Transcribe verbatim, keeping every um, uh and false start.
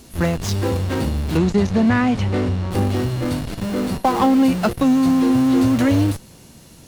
Fritz loses the night, for only a fool dreams